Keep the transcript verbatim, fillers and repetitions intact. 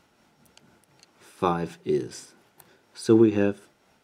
five is. So we have